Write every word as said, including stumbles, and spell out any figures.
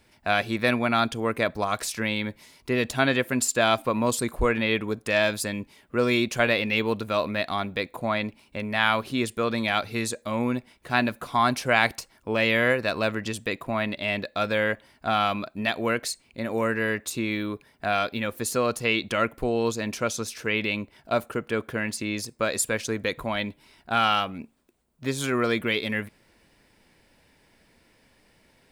Uh, he then went on to work at Blockstream, did a ton of different stuff, but mostly coordinated with devs and really tried to enable development on Bitcoin. And now he is building out his own kind of contract layer that leverages Bitcoin and other um, networks in order to uh, you know, facilitate dark pools and trustless trading of cryptocurrencies, but especially Bitcoin. Um, this is a really great interview.